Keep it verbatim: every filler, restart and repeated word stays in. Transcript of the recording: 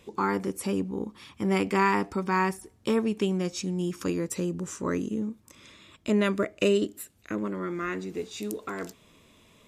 are the table, and that God provides everything that you need for your table for you. And number eight, I want to remind you that you are